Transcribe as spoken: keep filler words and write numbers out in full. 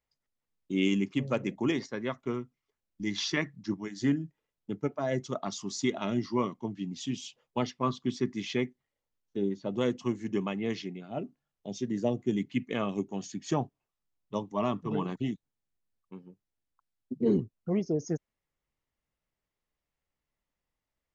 et l'équipe va décoller. C'est-à-dire que l'échec du Brésil ne peut pas être associé à un joueur comme Vinicius. Moi, je pense que cet échec, ça doit être vu de manière générale, en se disant que l'équipe est en reconstruction. Donc, voilà un peu oui. mon avis. Mmh. Oui, c'est